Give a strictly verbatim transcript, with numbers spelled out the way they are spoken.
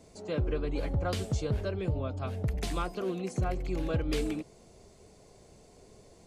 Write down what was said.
फरवरी अठारह सौ छिहत्तर में हुआ था। मात्र उन्नीस साल की उम्र में